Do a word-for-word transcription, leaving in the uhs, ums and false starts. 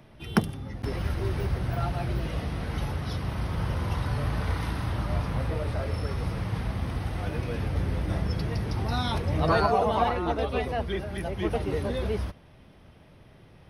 Please, please, please.